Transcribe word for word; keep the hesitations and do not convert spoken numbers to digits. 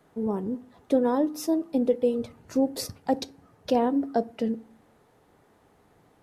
One, Donaldson entertained troops at Camp Upton.